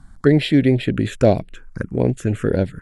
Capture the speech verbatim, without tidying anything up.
Spring shooting should be stopped at once and forever.